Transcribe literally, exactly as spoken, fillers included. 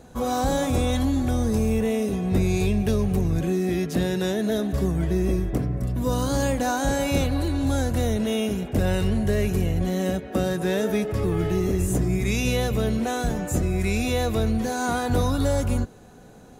மீண்டும் ஒரு ஜனனம் கொடு வாடா என் மகனே தந்தை என பதவி கொடு சிறியவன் தான் சிறியவன் தான் உலகின்